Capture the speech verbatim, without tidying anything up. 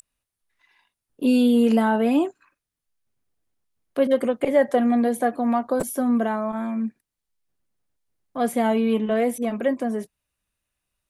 Y la B, pues yo creo que ya todo el mundo está como acostumbrado a, o sea, a vivir lo de siempre, entonces